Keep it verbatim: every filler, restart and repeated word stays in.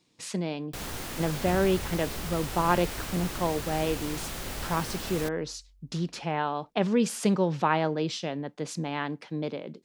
Listening in a very kind of robotic, clinical way, these prosecutors detail every single violation that this man committed.